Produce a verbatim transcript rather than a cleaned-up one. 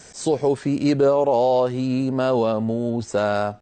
صحف إبراهيم وموسى